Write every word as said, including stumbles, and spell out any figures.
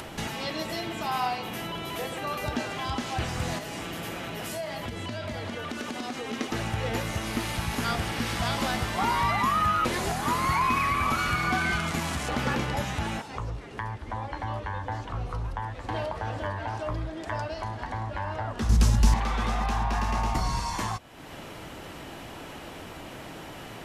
It is inside. This goes on the top like this. And then, instead of like your mouth will be like this. Now, now like,